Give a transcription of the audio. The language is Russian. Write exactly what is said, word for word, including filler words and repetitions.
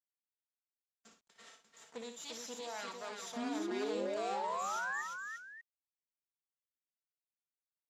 Включи сериал «Большая маленькая ложь».